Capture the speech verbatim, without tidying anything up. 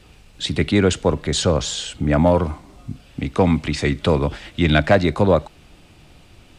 Si te quiero es porque sos mi amor, mi cómplice y todo, y en la calle codo a